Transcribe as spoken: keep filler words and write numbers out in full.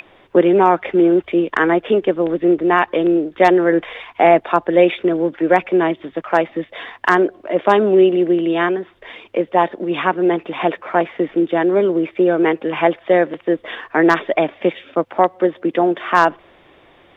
within our community, and I think if it was in the na- in general uh, population, it would be recognised as a crisis. And if I'm really, really honest, is that we have a mental health crisis in general. We see our mental health services are not uh, fit for purpose. We don't have